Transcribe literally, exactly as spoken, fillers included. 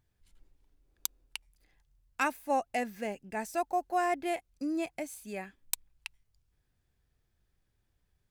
Afɔ eve gasɔ kɔkɔ aɖe nye esia.